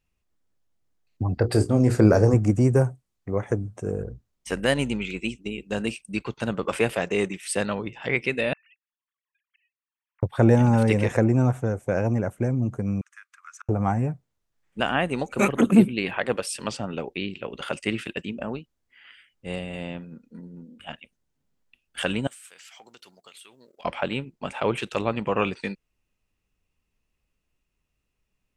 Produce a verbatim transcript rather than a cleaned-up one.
ما انت بتزنقني في الاغاني الجديده. الواحد آه، صدقني دي مش جديد، دي ده دي, دي كنت انا ببقى فيها في اعدادي في ثانوي حاجه كده يعني. طب يعني خلينا يعني افتكر. خلينا انا في, في اغاني الافلام ممكن تبقى سهله معايا. لا عادي، ممكن برضو تجيب لي حاجه، بس مثلا لو ايه، لو دخلت لي في القديم قوي. آم، يعني خلينا في في حقبه ام كلثوم وعبد الحليم، ما تحاولش تطلعني بره الاثنين.